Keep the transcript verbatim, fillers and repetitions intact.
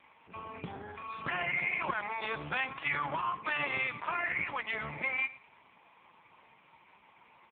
Stay when you think you want me. Play when you need